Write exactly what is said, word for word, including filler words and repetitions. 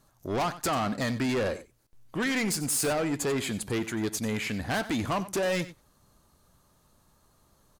Locked On N B A. Greetings and salutations, Patriots Nation. Happy Hump Day.